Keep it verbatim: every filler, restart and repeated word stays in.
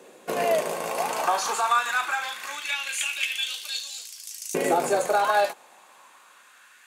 Trošku zaváně na pravém průdě, ale zabereme dopredu. Stacia strana je